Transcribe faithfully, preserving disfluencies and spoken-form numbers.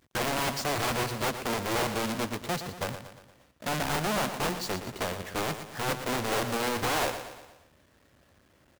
I do not say how this book can avoid being egotistical, and I do not quite say, to tell the truth, how it can avoid being dull.